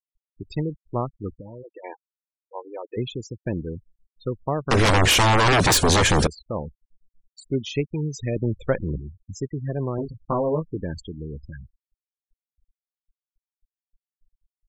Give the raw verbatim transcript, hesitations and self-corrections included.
The timid flock looked all aghast, while the audacious offender, so far from having shown any disposition to skulk, stood shaking his head and threatening, as if he had a mind to follow up the dastardly attack.